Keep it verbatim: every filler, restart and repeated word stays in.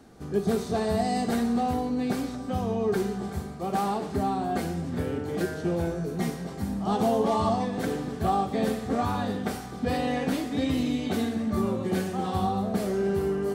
It's a sad and lonely story, but I'll try and make it short. I'm a walking, talking, crying, barely bleeding, broken heart.